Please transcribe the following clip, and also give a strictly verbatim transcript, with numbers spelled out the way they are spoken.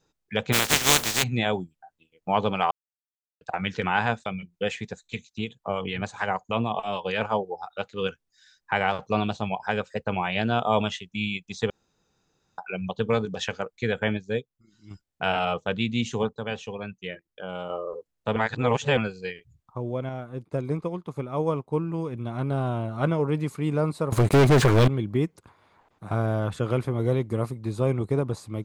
لكن ما فيش بعد ذهني قوي يعني. معظم العربيات اتعاملت معاها فما بيبقاش في تفكير كتير. اه يعني مثلا حاجه عطلانه، اه اغيرها واركب غيرها. حاجه عطلانه مثلا، حاجه في حته معينه، اه ماشي، دي دي سيبها لما تبرد يبقى شغال كده، فاهم ازاي؟ م- آه فدي دي شغل تبع شغلانتي يعني. آه طب معاك انا روش تعمل ازاي؟ هو انا انت اللي انت قلته في الاول كله ان انا انا اوريدي فريلانسر، فكده كده شغال من البيت. آه شغال في مجال الجرافيك ديزاين وكده، بس